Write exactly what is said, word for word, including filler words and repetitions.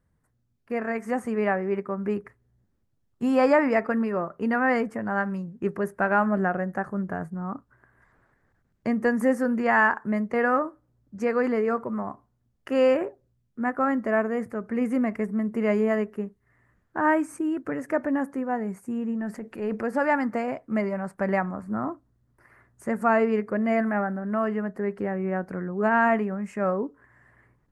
que Rex ya se iba a ir a vivir con Vic. Y ella vivía conmigo y no me había dicho nada a mí. Y pues pagábamos la renta juntas, ¿no? Entonces un día me entero, llego y le digo como, ¿qué? Me acabo de enterar de esto, please dime que es mentira. Y ella de que, ay, sí, pero es que apenas te iba a decir y no sé qué. Y pues obviamente medio nos peleamos, ¿no? Se fue a vivir con él, me abandonó, yo me tuve que ir a vivir a otro lugar y un show.